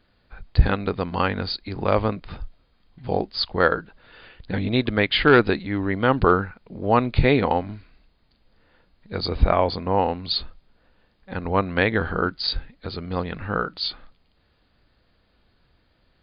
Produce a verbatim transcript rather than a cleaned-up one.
ten to the minus eleventh volts squared. Now you need to make sure that you remember one k ohm is a thousand ohms and one megahertz is a million hertz.